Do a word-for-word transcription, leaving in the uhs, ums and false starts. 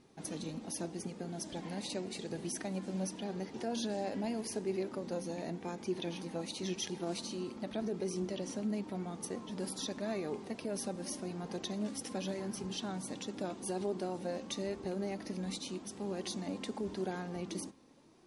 Na co dzień osoby z niepełnosprawnością, środowiska niepełnosprawnych. To, że mają w sobie wielką dozę empatii, wrażliwości, życzliwości, naprawdę bezinteresownej pomocy, że dostrzegają takie osoby w swoim otoczeniu, stwarzając im szanse, czy to zawodowe, czy pełnej aktywności społecznej, czy kulturalnej, czy